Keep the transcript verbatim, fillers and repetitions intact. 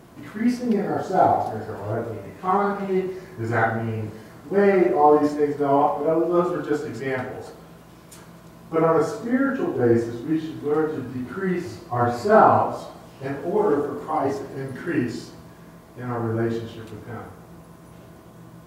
increasing in ourselves. You're going to say, well, does that mean economy? Does that mean weight? All these things. No, those are just examples. But on a spiritual basis, we should learn to decrease ourselves in order for Christ to increase in our relationship with Him.